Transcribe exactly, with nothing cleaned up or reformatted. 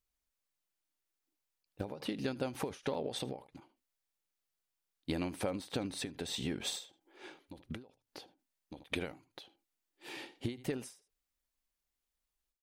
Jag var tydligen den första av oss att vakna. Genom fönstren syntes ljus. Något blått, något grönt. Hittills